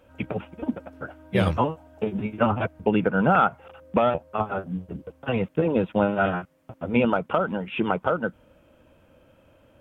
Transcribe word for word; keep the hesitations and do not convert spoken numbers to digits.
people feel better. Yeah. You know? You don't have to believe it or not. But uh, the funniest thing is when uh, me and my partner, she, my partner,